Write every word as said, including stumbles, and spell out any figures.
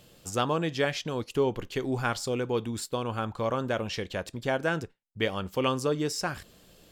زمان جشن اکتبر که او هر ساله با دوستان و همکاران در آن شرکت می‌کردند، به آنفولانزای سخت